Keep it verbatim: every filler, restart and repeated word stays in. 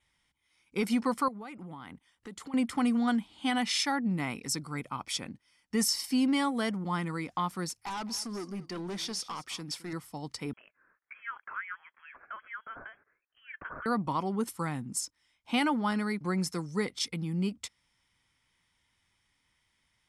If you prefer white wine, the twenty twenty-one Hannah Chardonnay is a great option. This female-led winery offers absolutely delicious options for your fall table. Share a bottle with friends. Hannah Winery brings the rich and unique